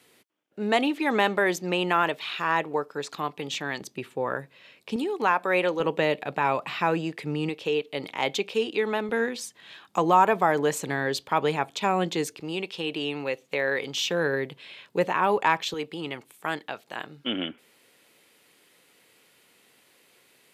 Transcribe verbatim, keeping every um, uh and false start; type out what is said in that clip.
Many of your members may not have had workers' comp insurance before. Can you elaborate a little bit about how you communicate and educate your members? A lot of our listeners probably have challenges communicating with their insured without actually being in front of them. Mm-hmm.